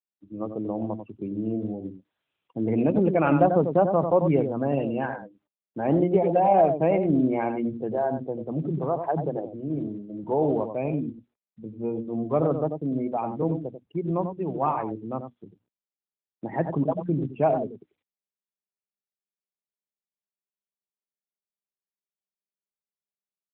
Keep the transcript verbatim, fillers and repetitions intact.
الناس اللي هم الصوفيين وال... الناس اللي كان عندها فلسفة فاضية زمان يعني. مع ان دي ده فاهم يعني، انت ده انت انت ممكن تغير حياة بني ادمين من جوه فاهم، ب- بمجرد بس ان يبقى عندهم تفكير نقدي ووعي بنفسه. الحياة كلها ممكن تتشقلب.